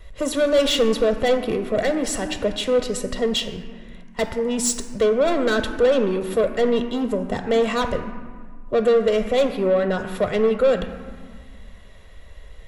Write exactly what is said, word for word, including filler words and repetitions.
His relations will thank you for any such gratuitous attention. At least they will not blame you for any evil that may happen, whether they thank you or not for any good.